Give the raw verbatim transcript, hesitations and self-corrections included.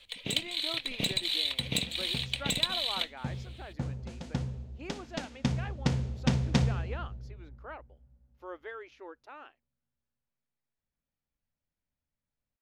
He didn't go deep into games, but he struck out a lot of guys. Sometimes he went deep, but he was, I mean, the guy won some two Cy Youngs. He was incredible for a very short time.